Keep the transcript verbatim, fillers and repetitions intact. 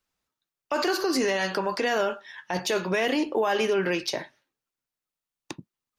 Otros consideran como creador a Chuck Berry o a Little Richard.